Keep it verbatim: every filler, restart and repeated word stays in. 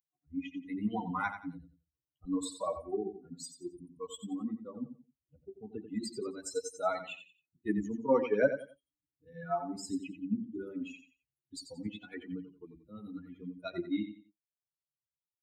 A gente não tem nenhuma máquina a nosso favor na disputa no próximo ano, então, é por conta disso, pela necessidade de termos um projeto, é, há um incentivo muito grande, principalmente na região metropolitana, na região do Cariri,